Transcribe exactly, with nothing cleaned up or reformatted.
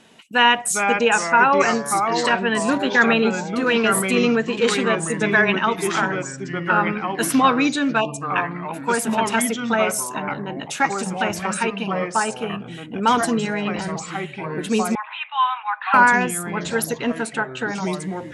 that the D F V and Stefan and Ludwig are mainly doing is dealing with the issue that the Bavarian Alps are um, a small region, but um, of course a fantastic place and, and an attractive place for hiking and biking and mountaineering, and which means more people, more cars, more touristic infrastructure, and all